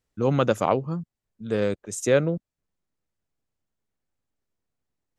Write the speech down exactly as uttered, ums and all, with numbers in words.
اللي هم دفعوها لكريستيانو.